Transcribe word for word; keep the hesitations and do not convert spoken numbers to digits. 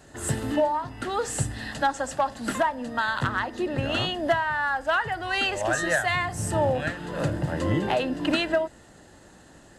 Fotos, nossas fotos animais. Ai, que lindas! Olha, Luiz, que Olha, sucesso! Muito. Aí. É incrível.